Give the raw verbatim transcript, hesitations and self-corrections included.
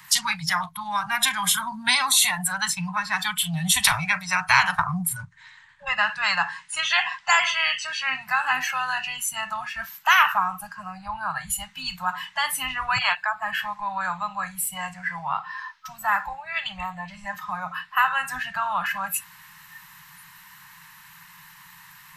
机会比较多，那这种时候没有选择的情况下，就只能去找一个比较大的房子。对的对的，其实但是就是你刚才说的这些都是大房子可能拥有的一些弊端，但其实我也刚才说过，我有问过一些就是我住在公寓里面的这些朋友，他们就是跟我说